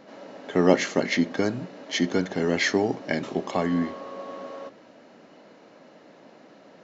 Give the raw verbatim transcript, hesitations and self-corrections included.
Karaage Fried Chicken Chicken Casserole and Okayu